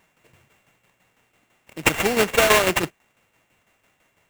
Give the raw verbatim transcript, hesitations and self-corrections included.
It's a fool and Pharaoh, it's a